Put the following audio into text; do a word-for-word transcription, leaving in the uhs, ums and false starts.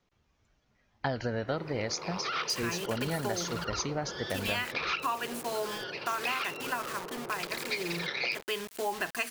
Alrededor de estas se disponían las sucesivas dependencias.